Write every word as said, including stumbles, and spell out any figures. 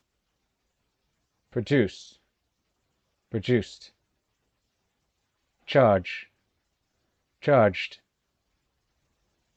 Produce, produced. Charge, charged.